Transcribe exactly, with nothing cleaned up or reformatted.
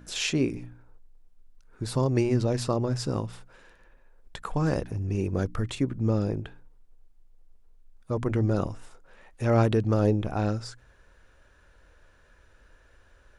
It's she who saw me as I saw myself, to quiet in me my perturbed mind, opened her mouth ere I did mind to ask,